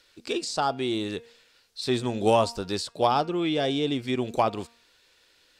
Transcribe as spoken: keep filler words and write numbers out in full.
Quem sabe vocês não gostam desse quadro e aí ele vira um quadro